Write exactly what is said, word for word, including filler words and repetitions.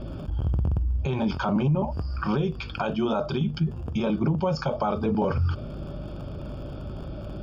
En el camino, Rick ayuda a Trip y al grupo a escapar de Borg.